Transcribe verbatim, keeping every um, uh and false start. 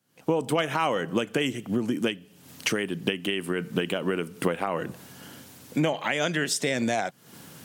Well, Dwight Howard, like they really they traded, they gave rid, they got rid of Dwight Howard. No, I understand that.